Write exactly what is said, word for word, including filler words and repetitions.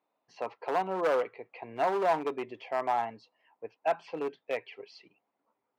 of Colonel Vereker can no longer be determined with absolute accuracy.